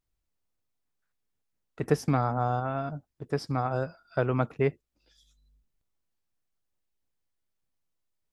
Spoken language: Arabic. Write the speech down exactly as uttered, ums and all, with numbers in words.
بتسمع بتسمع ألومك ليه؟